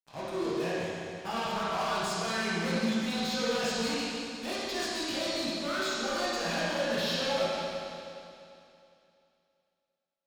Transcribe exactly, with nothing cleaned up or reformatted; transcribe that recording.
I'll go with that. How awe-inspiring rugby field show last week. Nick just became the first woman to have won the show.